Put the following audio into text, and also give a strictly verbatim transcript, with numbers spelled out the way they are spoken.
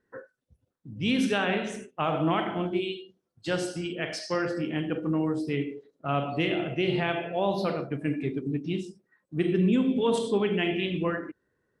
These guys are not only just the experts, the entrepreneurs, they, uh, they, they have all sort of different capabilities. With the new post-COVID nineteen world,